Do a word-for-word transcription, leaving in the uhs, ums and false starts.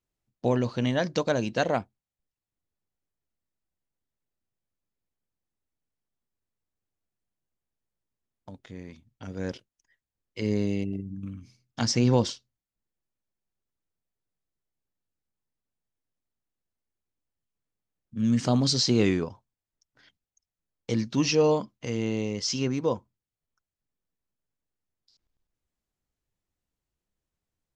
Por lo general toca la guitarra. Ok, a ver. Eh, ah, seguís vos. Mi famoso sigue vivo. ¿El tuyo eh, sigue vivo?